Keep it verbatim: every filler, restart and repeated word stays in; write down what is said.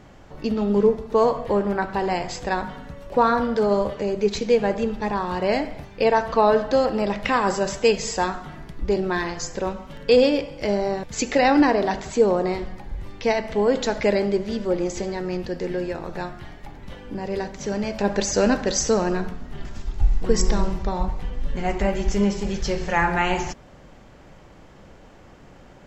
in un gruppo o in una palestra. Quando eh, decideva di imparare era accolto nella casa stessa del maestro e eh, si crea una relazione che è poi ciò che rende vivo l'insegnamento dello yoga, una relazione tra persona a persona. Questo è un po'. Nella tradizione si dice fra maestro